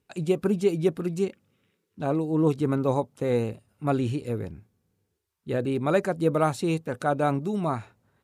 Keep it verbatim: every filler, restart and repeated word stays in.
ije perije ije perije lalu uluh je mendohop te malihi ewen. Jadi malaikat je berasih terkadang dumah